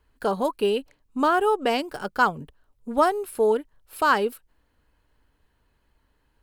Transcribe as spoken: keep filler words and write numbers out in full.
કહો કે મારો bank account one four five